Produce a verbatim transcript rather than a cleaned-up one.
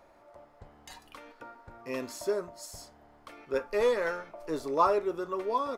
And since the air is lighter than the water,